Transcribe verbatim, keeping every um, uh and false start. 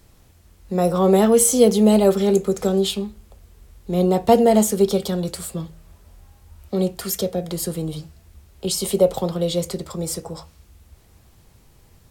Ma grand-mère aussi a du mal à ouvrir les pots de cornichons, mais elle n'a pas de mal à sauver quelqu'un de l'étouffement. On est tous capables de sauver une vie. Il suffit d'apprendre les gestes de premier secours.